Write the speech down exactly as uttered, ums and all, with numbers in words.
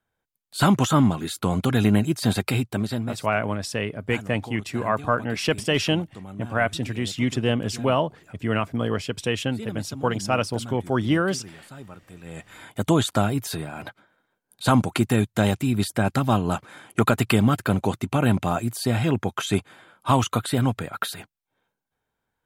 Sampo Sammalisto on todellinen itsensä kehittämisen mestari. That's why I want to say a big thank you to our partner ShipStation and perhaps introduce you to them as well. If you're not familiar with ShipStation, they've been supporting Side Hustle School for years. Ja toistaa itseään. Sampo kiteyttää ja tiivistää tavalla, joka tekee matkan kohti parempaa itseä helpoksi, hauskaksi ja nopeaksi.